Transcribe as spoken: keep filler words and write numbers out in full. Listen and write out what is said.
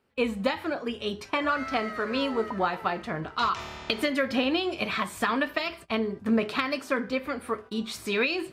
is definitely a ten on ten for me with Wi-Fi turned off. It's entertaining, it has sound effects, and the mechanics are different for each series.